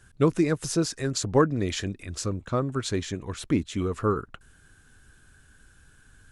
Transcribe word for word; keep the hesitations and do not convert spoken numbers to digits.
Note the emphasis and subordination in some conversation or speech you have heard.